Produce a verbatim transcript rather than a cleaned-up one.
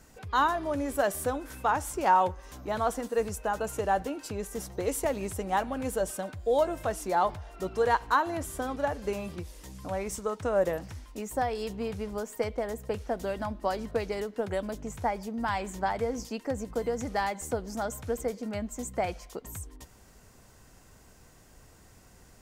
Harmonização facial. E a nossa entrevistada será a dentista especialista em harmonização orofacial, doutora Alessandra Ardengue. Não é isso, doutora? Isso aí, Bibi. Você, telespectador, não pode perder o programa que está demais. Várias dicas e curiosidades sobre os nossos procedimentos estéticos.